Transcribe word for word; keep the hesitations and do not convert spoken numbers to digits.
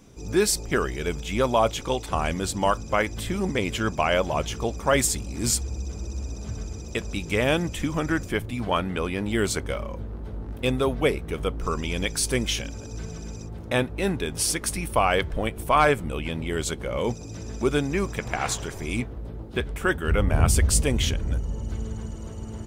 This period of geological time is marked by two major biological crises. It began two hundred fifty-one million years ago, in the wake of the Permian extinction, and ended sixty-five point five million years ago with a new catastrophe that triggered a mass extinction.